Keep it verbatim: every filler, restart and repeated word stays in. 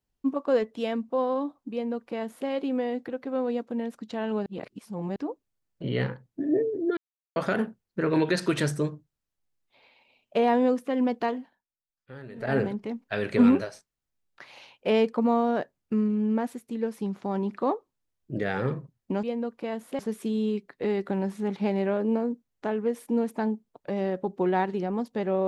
Un poco de tiempo viendo qué hacer y me creo que me voy a poner a escuchar algo de Yaki Sume, ¿tú? Y ya. Mm, No trabajar, pero como que escuchas tú. Eh, a mí me gusta el metal, Ah, metal. realmente. A ver qué Ujú. bandas. Eh, como mm, más estilo sinfónico, Ya. no viendo qué hacer. No sé si eh, conoces el género, no, tal vez no es tan eh, popular, digamos, pero